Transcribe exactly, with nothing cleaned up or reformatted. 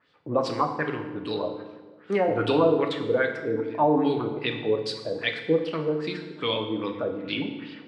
Omdat ze macht hebben over de dollar. Ja. De dollar wordt gebruikt in alle mogelijke import- en exporttransacties, zoals die van Tajidin.